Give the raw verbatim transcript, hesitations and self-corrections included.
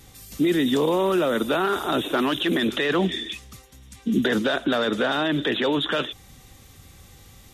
Mire, yo la verdad hasta anoche me entero, verdad, la verdad empecé a buscar